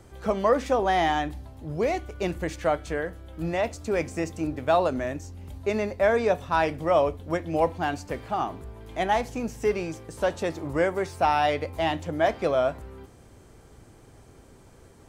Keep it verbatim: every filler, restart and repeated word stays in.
Commercial land with infrastructure next to existing developments in an area of high growth with more plans to come. And I've seen cities such as Riverside and Temecula